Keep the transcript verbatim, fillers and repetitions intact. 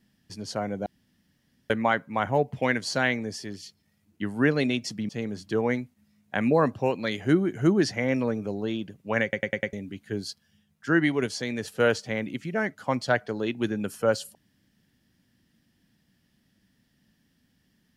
business owner that. So my, my whole point of saying this is you really need to be what the team is doing. And more importantly, who who is handling the lead when it gets in? Because Drewby would have seen this firsthand. If you don't contact a lead within the first